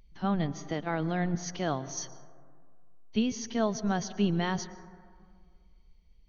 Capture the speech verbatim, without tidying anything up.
components that are learned skills. These skills must be mastered.